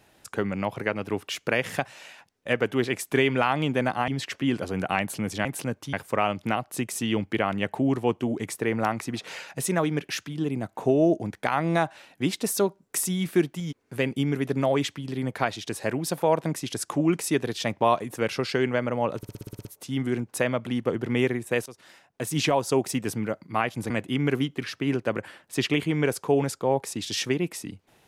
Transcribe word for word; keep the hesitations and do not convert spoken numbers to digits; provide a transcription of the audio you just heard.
Das können wir nachher noch darauf sprechen. Eben, du hast extrem lange in diesen Teams gespielt, also in den einzelnen, es ist einzelne Teams, vor allem die Nazi und Piranha Chur, wo du extrem lang warst. Es sind auch immer Spielerinnen gekommen und gegangen. Wie war das so für dich, wenn immer wieder neue Spielerinnen kamen? Ist das herausfordernd? Ist das cool? Oder hättest du gedacht, wow, es wäre schon schön, wenn wir mal als Team zusammenbleiben über mehrere Saisons? Es war ja auch so, dass wir meistens nicht immer weiter gespielt, aber es war gleich immer ein Kommen und Gehen. Ist das schwierig?